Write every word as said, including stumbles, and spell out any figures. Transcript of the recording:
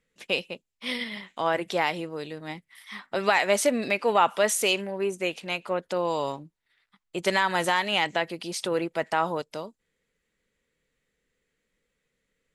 पे। और क्या ही बोलूं मैं। और वा- वैसे मेरे को वापस सेम मूवीज देखने को तो इतना मजा नहीं आता क्योंकि स्टोरी पता हो तो।